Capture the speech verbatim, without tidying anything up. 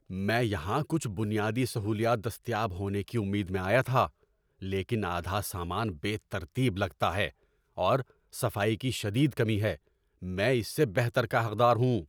میں یہاں کچھ بنیادی سہولیات دستیاب ہونے کی امید میں آیا تھا، لیکن آدھا سامان بے ترتیب لگتا ہے اور صفائی کی شدید کمی ہے۔ میں اس سے بہتر کا حقدار ہوں۔